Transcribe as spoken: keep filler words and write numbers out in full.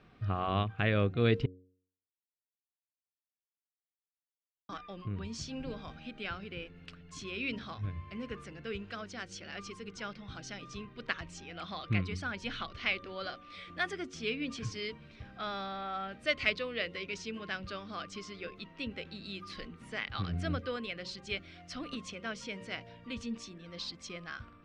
好，还有各位听。我们文心路哈，一条那个捷运哈，那个整个都已经高架起来，而且这个交通好像已经不打结了哈，感觉上已经好太多了。嗯、那这个捷运其实，呃，在台中人的一个心目当中哈，其实有一定的意义存在啊。嗯、这么多年的时间，从以前到现在，历经几年的时间啊。